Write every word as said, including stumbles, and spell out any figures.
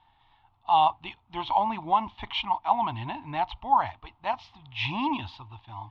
Uh, the, there's only one fictional element in it, and that's Borat. But that's the genius of the film.